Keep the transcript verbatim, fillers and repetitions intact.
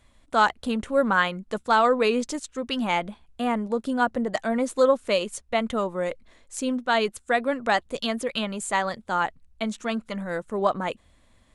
thought came to her mind, the flower raised its drooping head, and, looking up into the earnest little face bent over it, seemed by its fragrant breath to answer Annie's silent thought, and strengthen her for what might.